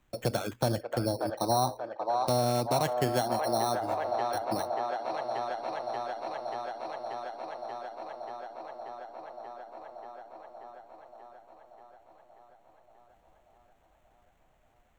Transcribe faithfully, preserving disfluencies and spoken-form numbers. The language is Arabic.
تبع الفلك كذا والفضاء، فبركز يعني على هذه الأفلام.